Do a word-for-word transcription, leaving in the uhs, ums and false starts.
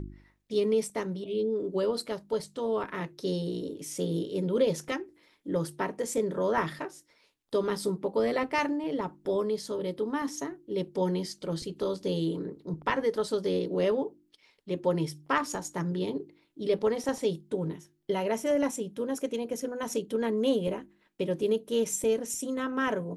Tienes también huevos que has puesto a que se endurezcan, los partes en rodajas, tomas un poco de la carne, la pones sobre tu masa, le pones trocitos de, un par de trozos de huevo, le pones pasas también y le pones aceitunas. La gracia de la aceituna es que tiene que ser una aceituna negra, pero tiene que ser sin amargo.